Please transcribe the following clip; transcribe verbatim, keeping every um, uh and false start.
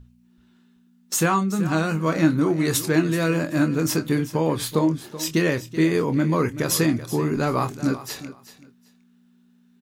Stranden här var ännu ogästvänligare än den sett ut på avstånd, skräpig och med mörka sänkor där vattnet